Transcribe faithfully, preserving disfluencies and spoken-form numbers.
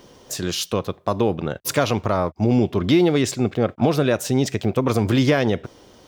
или что-то подобное. Скажем про Муму Тургенева, если, например, можно ли оценить каким-то образом влияние